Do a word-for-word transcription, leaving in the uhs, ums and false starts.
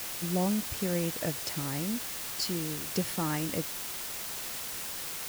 long period of time to define a